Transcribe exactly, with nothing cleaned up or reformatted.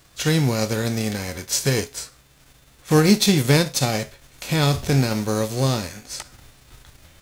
Extreme weather in the United States. For each event type, count the number of lines.